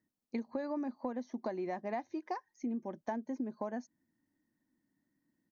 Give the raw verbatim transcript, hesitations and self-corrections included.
El juego mejora su calidad gráfica sin importantes mejoras.